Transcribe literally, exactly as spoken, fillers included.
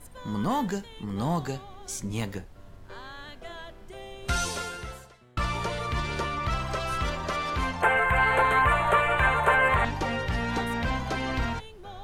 много-много снега.